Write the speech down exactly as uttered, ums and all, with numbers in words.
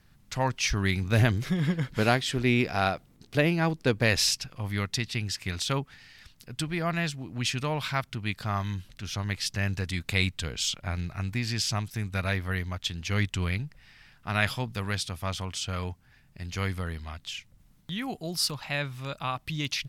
torturing them, but actually uh, playing out the best of your teaching skills. So, uh, to be honest, w- we should all have to become, to some extent, educators, and, and this is something that I very much enjoy doing, and I hope the rest of us also enjoy very much. You also have a PhD